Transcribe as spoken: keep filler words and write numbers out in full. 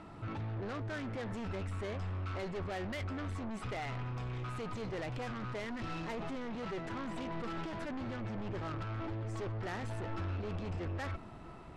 Longtemps interdite d'accès, elle dévoile maintenant ses mystères. Cette île de la quarantaine a été un lieu de transit pour quatre millions d'immigrants. Sur place, les guides de parc